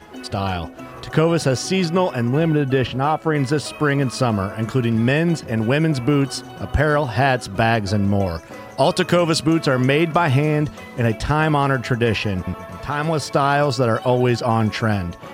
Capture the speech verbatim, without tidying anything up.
style. Tecovas has seasonal and limited edition offerings this spring and summer, including men's and women's boots, apparel, hats, bags, and more. All Tecovas boots are made by hand in a time-honored tradition. Timeless styles that are always on trend.